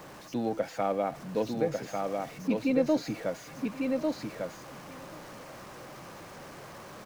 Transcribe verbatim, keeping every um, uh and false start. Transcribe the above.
Estuvo casada dos Estuvo veces casada y dos tiene veces. dos hijas y tiene dos hijas.